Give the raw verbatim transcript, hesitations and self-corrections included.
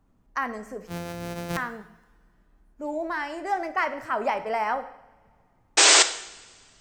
อ่านหนังสือพิมพ์ตังรู้ไหมเรื่องนั้นกลายเป็นข่าวใหญ่ไปแล้ว